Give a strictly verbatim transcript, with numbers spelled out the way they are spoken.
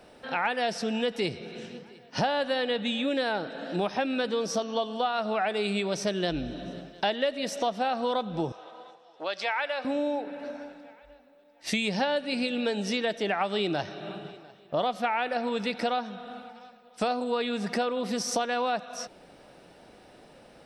على سنته. هذا نبينا محمد صلى الله عليه وسلم الذي اصطفاه ربه وجعله في هذه المنزلة العظيمة، رفع له ذكره فهو يذكر في الصلوات